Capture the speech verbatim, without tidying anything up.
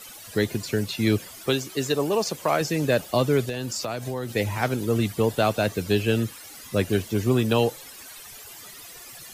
great concern to you. But is, is it a little surprising that other than Cyborg, they haven't really built out that division? Like there's there's really no